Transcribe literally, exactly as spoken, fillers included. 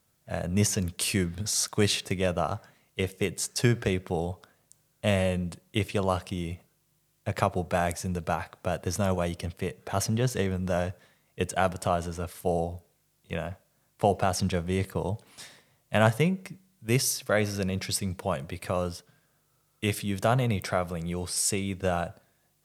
uh, Nissan Cube squished together. It fits two people, and if you're lucky, a couple bags in the back. But there's no way you can fit passengers, even though it's advertised as a four, you know, four passenger vehicle. And I think this raises an interesting point, because if you've done any traveling, you'll see that